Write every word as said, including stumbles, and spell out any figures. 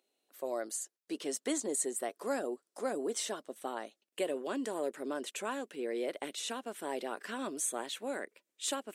forms. Because businesses that grow, grow with Shopify. Get a one dollar per month trial period at shopify.com slash work. Shopify.